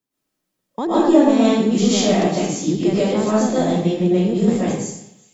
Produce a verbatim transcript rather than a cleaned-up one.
On the other hand, you should share objects you get faster and maybe make new friends.